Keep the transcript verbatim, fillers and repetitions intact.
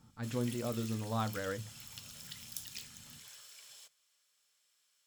I joined the others in the library.